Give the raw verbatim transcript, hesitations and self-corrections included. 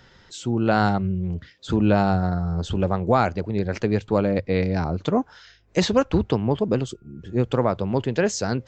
sulla, sulla, sull'avanguardia, quindi realtà virtuale e altro. E soprattutto molto bello, io ho trovato molto interessante